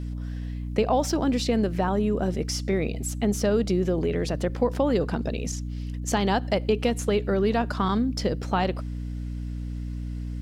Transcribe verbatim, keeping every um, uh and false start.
They also understand the value of experience, and so do the leaders at their portfolio companies. Sign up at it gets late early dot com to apply to